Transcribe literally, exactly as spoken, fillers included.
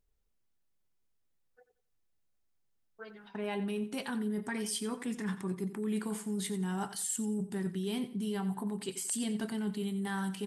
Bueno, realmente a mí me pareció que el transporte público funcionaba súper bien, digamos como que siento que no tienen nada que